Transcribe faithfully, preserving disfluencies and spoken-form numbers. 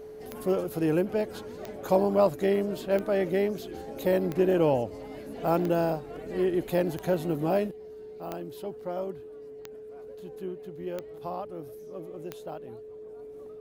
for, for the Olympics, Commonwealth Games, Empire Games. Ken did it all. And uh, Ken's a cousin of mine, and I'm so proud to, to, to be a part of, of, of this statue.